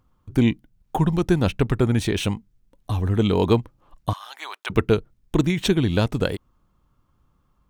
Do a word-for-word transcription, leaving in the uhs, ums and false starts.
ത്തിൽ കുടുംബത്തെ നഷ്ടപ്പെട്ടതിന് ശേഷം അവളുടെ ലോകം ആകെ ഒറ്റപ്പെട്ട് പ്രതീക്ഷകളില്ലാത്തതായി.